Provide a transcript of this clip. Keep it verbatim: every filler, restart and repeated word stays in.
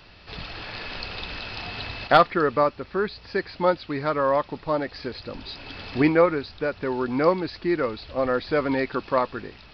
After about the first six months we had our aquaponics systems, we noticed that there were no mosquitoes on our seven acre property.